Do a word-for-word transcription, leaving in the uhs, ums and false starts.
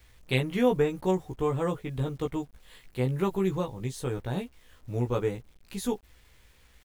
কেন্দ্ৰীয় বেংকৰ সুতৰ হাৰৰ সিদ্ধান্তটোক কেন্দ্ৰ কৰি হোৱা অনিশ্চয়তাই মোৰ বাবে কিছু